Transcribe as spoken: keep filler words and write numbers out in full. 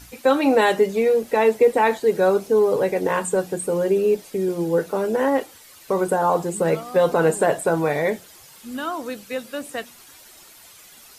Filming that, did you guys get to actually go to like a NASA facility to work on that? Or was that all just like no. built on a set somewhere? No, we built the set